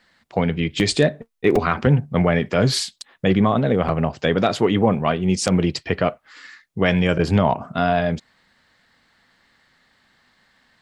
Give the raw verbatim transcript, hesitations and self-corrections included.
point of view just yet. It will happen. And when it does, maybe Martinelli will have an off day, but that's what you want, right? You need somebody to pick up when the other's not. Um,